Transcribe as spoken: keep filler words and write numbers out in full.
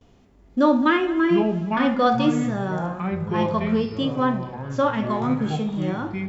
No, mine, mine, I got this, uh, I got creative one. So I got one question here.